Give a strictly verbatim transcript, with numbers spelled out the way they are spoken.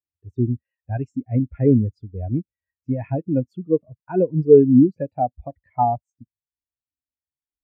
Deswegen lade ich Sie ein, Pionier zu werden. Sie erhalten dann Zugriff auf alle unsere Newsletter, Podcasts,